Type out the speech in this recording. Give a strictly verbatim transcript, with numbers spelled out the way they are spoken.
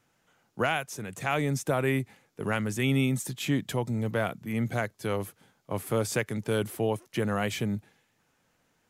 Rats, an Italian study, the Ramazzini Institute, talking about the impact of, of first, second, third, fourth generation